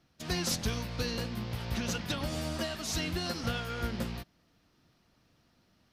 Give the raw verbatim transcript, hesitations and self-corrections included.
They're stupid, cause I don't ever seem to learn.